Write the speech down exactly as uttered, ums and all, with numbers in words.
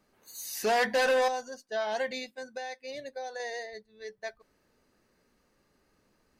Sutter was a star defensive back in college with the